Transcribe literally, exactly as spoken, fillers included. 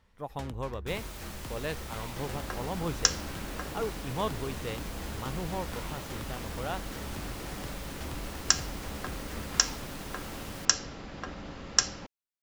প্ৰসংগৰ বাবে কলেজ আৰম্ভ হোৱাত পলম হৈছে আৰু ইহঁত হৈছে মানুহৰ কথা চিন্তা নকৰা